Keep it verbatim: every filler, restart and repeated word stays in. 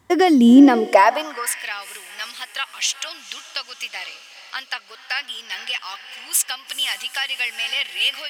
ಅಲ್ಲಿ ನಮ್ಮ ಕ್ಯಾಬಿನ್ಗೋಸ್ಕರ ಅವರು ನಮ್ಮ ಹತ್ರ ಅಷ್ಟೊಂದು ದುಡ್ಡು ತಗೋತಿದ್ದಾರೆ ಅಂತ ಗೊತ್ತಾಗಿ ನನಗೆ ಆ ಕ್ರೂಸ್ ಕಂಪನಿ ಅಧಿಕಾರಿಗಳ ಮೇಲೆ ರೇಗ್ ಹೋಯ್ತು.